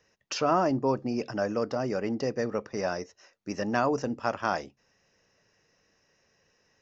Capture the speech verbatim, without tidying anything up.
Tra ein bod ni yn aelodau o'r Undeb Ewropeaidd, bydd y nawdd yn parhau.